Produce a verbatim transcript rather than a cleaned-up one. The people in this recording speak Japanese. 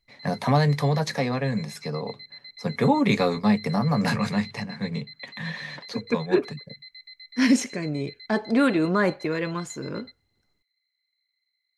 なんかたまに友達から言われるんですけど、その料理がうまいって何なんだろうな、みたいな風にちょっと思ってて。確かに。あ、料理うまいって言われます？